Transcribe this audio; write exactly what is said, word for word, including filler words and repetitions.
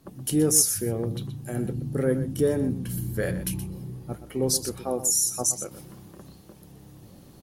Gearsfield and Bregentved are close to Haslev.